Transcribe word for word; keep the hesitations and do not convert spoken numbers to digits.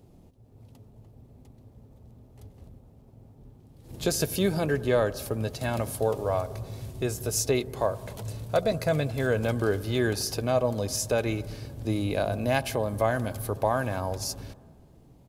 Just a few hundred yards from the town of Fort Rock is the state park. I've been coming here a number of years to not only study the uh, natural environment for barn owls,